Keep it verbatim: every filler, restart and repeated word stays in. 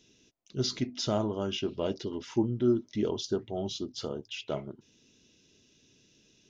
Es gibt zahlreiche weitere Funde, die aus der Bronzezeit stammen.